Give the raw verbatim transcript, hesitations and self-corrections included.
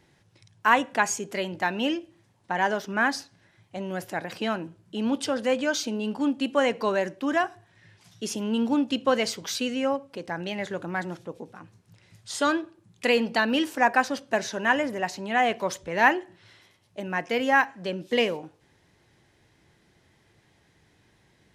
Hay casi treinta mil parados más en nuestra región y muchos de ellos sin ningún tipo de cobertura y sin ningún tipo de subsidio, que también es lo que más nos preocupa. Son treinta mil fracasos personales de la señora de Cospedal en materia de empleo.